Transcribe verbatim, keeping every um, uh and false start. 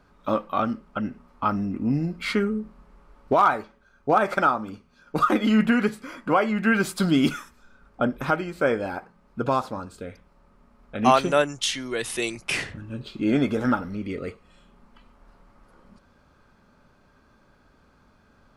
Uh, un, un, Unshu? Why? Why, Konami? Why do you do this? Why do you do this to me? Un, how do you say that? The boss monster. Anunchu, I think. Anunchu. You need to get him out immediately.